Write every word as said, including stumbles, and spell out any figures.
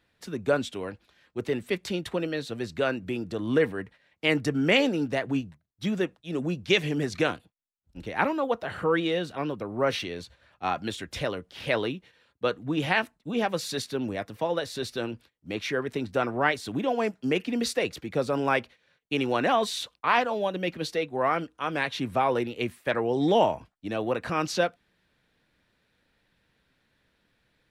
to the gun store within fifteen, twenty minutes of his gun being delivered and demanding that we do the, you know, we give him his gun. Okay, I don't know what the hurry is. I don't know what the rush is, uh, Mister Taylor Kelly, but we have we have a system. We have to follow that system, make sure everything's done right. So we don't want to make any mistakes, because unlike anyone else, I don't want to make a mistake where I'm I'm actually violating a federal law. You know, what a concept.